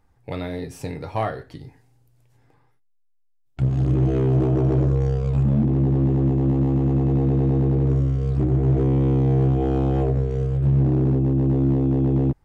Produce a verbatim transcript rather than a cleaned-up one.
when I sing the hierarchy.